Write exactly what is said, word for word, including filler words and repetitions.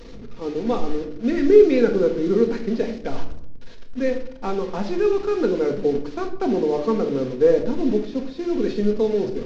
あのまあ、あの 目, 目見えなくなるといろいろ大変じゃないですか。で、あの味が分かんなくなると腐ったもの分かんなくなるので、多分僕食中毒で死ぬと思うんですよ。